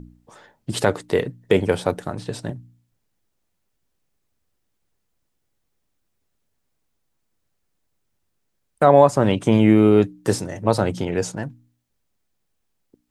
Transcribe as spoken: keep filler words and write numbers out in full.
行きたくて勉強したって感じですね。あ、もうまさに金融ですね。まさに金融ですね。